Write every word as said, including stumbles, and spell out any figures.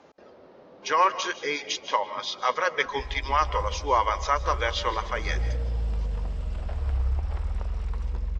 George H. Thomas avrebbe continuato la sua avanzata verso Lafayette.